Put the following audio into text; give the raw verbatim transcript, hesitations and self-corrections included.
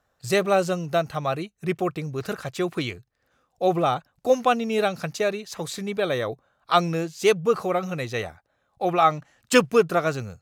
जेब्ला जों दानथामारि रिपर्टिं बोथोर खाथियाव फैयो, अब्ला कम्पानिनि रांखान्थियारि सावस्रिनि बेलायाव आंनो जेबो खौरां होनाय जाया, अब्ला आं जोबोद रागा जोङो।